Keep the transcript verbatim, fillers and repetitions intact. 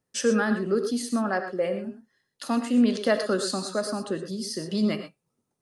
chemin du lotissement La Plaine, trente-huit mille quatre cent soixante-dix Vinay.